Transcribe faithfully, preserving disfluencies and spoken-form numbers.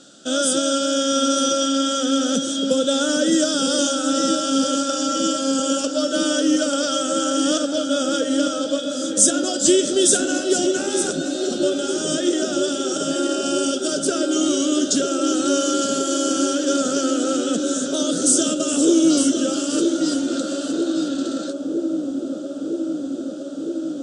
بنايا بنايا بنايا زنا جیغ میزنن یا نه بنايا قتلوك آخ ذبحوك